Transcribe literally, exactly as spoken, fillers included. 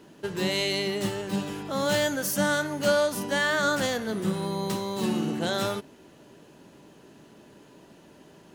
When the sun goes down and the moon comes